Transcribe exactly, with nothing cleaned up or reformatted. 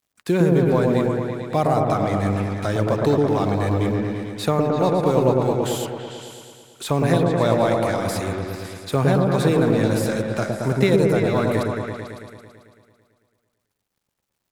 työhyvinvoinnin parantaminen tai jopa tuplaaminen, niin se on loppujen lopuksi se on helppo ja vaikea asia. Se on helppo siinä mielessä, että me tiedetään jo oikeasti